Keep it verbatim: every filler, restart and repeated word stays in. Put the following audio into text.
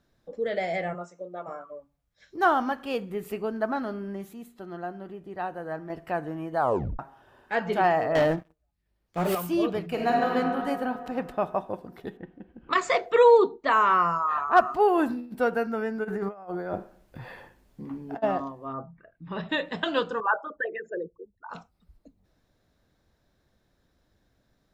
Oppure le- era una seconda mano? No, ma che di seconda mano non esistono, l'hanno ritirata dal mercato in Italia. Addirittura. Cioè, eh, Parla un sì, po' di perché ne hanno me. vendute troppe poche. Ma sei brutta! Appunto, ti hanno vendute poche. Eh, No, vabbè. Hanno trovato te che se l'hai comprato.